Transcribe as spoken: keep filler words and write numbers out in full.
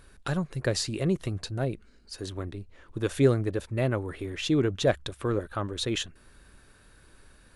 "I don't think I see anything tonight," says Wendy, with a feeling that if Nana were here, she would object to further conversation.